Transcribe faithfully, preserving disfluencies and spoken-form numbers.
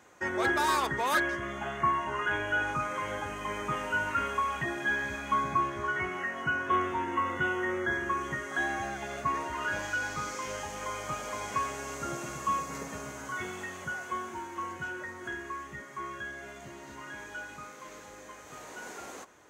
Pode mal, pode.